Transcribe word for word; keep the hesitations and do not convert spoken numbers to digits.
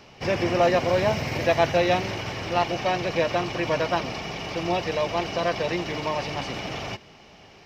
Di wilayah Kroya tidak ada yang melakukan kegiatan peribadatan, semua dilakukan secara daring di rumah masing-masing.